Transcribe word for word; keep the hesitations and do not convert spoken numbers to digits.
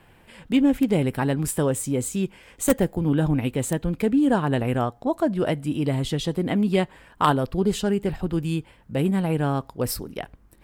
بما في ذلك على المستوى السياسي ستكون له انعكاسات كبيرة على العراق، وقد يؤدي إلى هشاشة أمنية على طول الشريط الحدودي بين العراق وسوريا.